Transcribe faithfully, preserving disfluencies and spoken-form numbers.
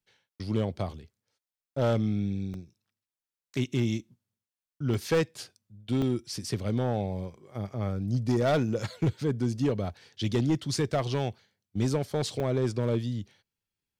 Je voulais en parler. Euh, et, et le fait de... C'est, c'est vraiment un, un idéal, le fait de se dire, bah, j'ai gagné tout cet argent, mes enfants seront à l'aise dans la vie,